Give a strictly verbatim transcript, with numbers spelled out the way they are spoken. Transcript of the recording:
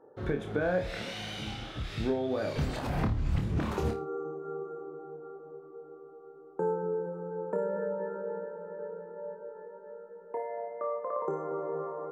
Pitch back, roll out.